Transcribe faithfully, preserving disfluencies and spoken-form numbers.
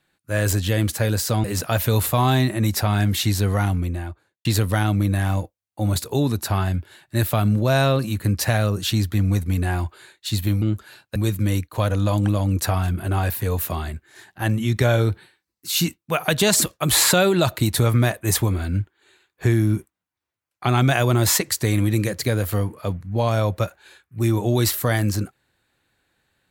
There's a James Taylor song. Is I feel fine anytime she's around me now. She's around me now almost all the time. And if I'm well, you can tell that she's been with me now. She's been with me quite a long, long time, and I feel fine. And you go, she, well, I just, I'm so lucky to have met this woman who, and I met her when I was sixteen. We didn't get together for a, a while, but we were always friends. And